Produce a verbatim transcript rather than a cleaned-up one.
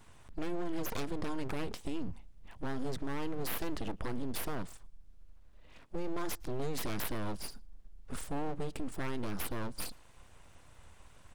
No one has ever done a great thing while his mind was centered upon himself. We must lose ourselves before we can find ourselves.